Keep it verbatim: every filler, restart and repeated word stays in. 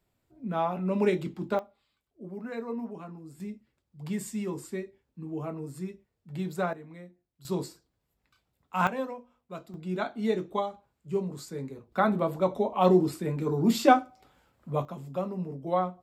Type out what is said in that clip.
na no muri Egiputa. Ubu rero n'ubuhanuzi bw'isi yose, n'ubuhanuzi bw'ivyaremwe byose. Aha rero batubwira iyerekwa ryo mu rusengero, kandi bavuga ko ari urusengero rushya, bakavuga n'umurwa